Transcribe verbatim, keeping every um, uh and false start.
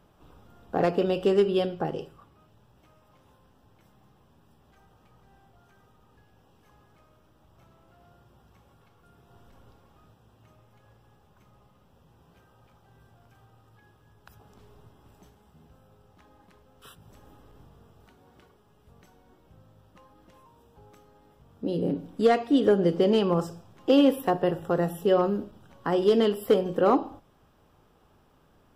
para que me quede bien parejo. Miren, y aquí donde tenemos esa perforación, ahí en el centro,